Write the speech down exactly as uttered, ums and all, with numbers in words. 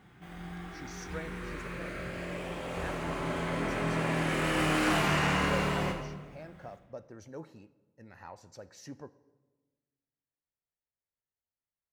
She's stranded. She's the handcuffed, but there's no heat in the house. It's like super